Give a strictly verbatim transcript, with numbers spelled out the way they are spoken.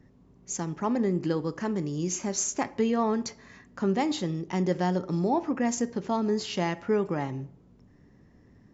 Some prominent global companies have stepped beyond convention and developed a more progressive performance share program.